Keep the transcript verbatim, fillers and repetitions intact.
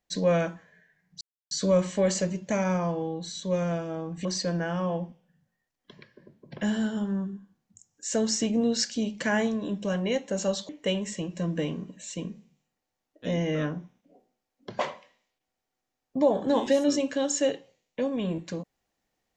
sua, sua força vital, sua emocional. Um, são signos que caem em planetas aos que pertencem também, assim. É... Bom, não, Vênus Isso. em Câncer, eu minto.